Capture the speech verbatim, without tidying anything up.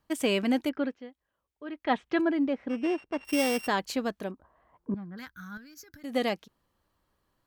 സേവനത്തെക്കുറിച്ച് ഒരു കസ്റ്റമറിന്റെ ഹൃദയസ്പർശിയായ സാക്ഷ്യപത്രം ഞങ്ങളെ ആവേശഭരിതരാക്കി.